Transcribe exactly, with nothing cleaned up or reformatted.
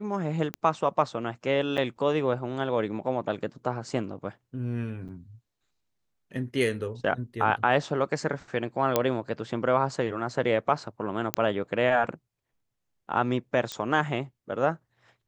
algoritmos es el paso a paso, no es que el, el código es un algoritmo como tal que tú estás haciendo, pues. Mm, O entiendo, sea, a, entiendo. a eso es lo que se refieren con algoritmos, que tú siempre vas a seguir una serie de pasos, por lo menos para yo crear a mi personaje, ¿verdad?